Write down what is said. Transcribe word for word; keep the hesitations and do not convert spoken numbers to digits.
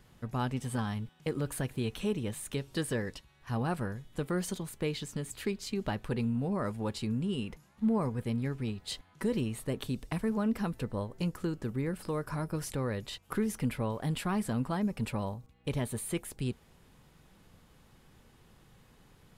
For body design, it looks like the Acadia skipped dessert. However, the versatile spaciousness treats you by putting more of what you need, more within your reach. Goodies that keep everyone comfortable include the rear floor cargo storage, cruise control, and tri-zone climate control. It has a six-speed